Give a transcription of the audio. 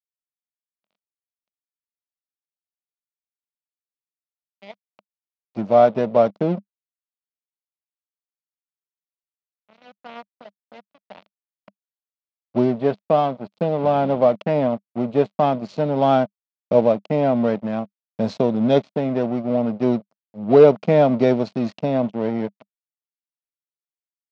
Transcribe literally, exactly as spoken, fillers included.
divided by two. We just found the center line of our cam. We just found the center line of our cam right now. And so the next thing that we want to do, webcam gave us these cams right here.